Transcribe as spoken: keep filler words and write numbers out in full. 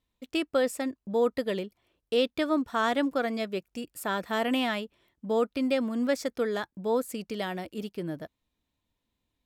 Multi person ബോട്ടുകളിൽ, ഏറ്റവും ഭാരം കുറഞ്ഞ വ്യക്തി സാധാരണയായി ബോട്ടിന്റെ മുൻവശത്തുള്ള ബോ സീറ്റിലാണ് ഇരിക്കുന്നത്.